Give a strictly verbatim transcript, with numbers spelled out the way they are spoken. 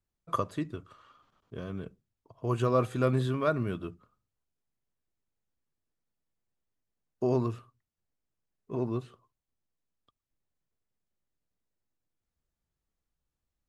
katıydı. Yani hocalar filan izin vermiyordu. Olur. Olur.